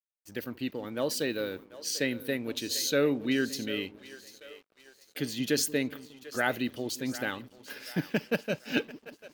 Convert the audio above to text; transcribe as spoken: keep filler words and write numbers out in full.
to different people, and they'll say the same thing, which is so weird to me, because you just think gravity pulls things down.